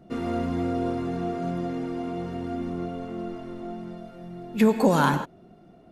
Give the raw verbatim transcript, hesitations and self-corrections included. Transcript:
如果